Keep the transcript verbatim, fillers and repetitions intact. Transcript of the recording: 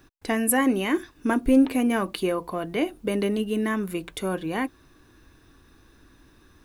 Tanzania, ma piny Kenya okiewo kode, bende nigi nam Victoria.